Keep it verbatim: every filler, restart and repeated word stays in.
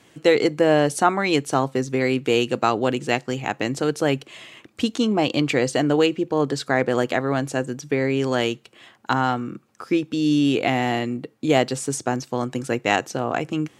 There, the summary itself is very vague about what exactly happened. So it's like piquing my interest, and the way people describe it, like everyone says it's very like um, creepy and yeah, just suspenseful and things like that. So I think